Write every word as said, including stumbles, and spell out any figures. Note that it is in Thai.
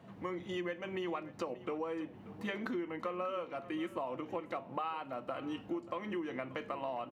มึงอีเวนต์มันมีวันจบด้วยเที่ยงคืนมันก็เลิกอะตีสองทุกคนกลับบ้านอะแต่อันนี้กูต้องอยู่อย่างนั้นไปตลอด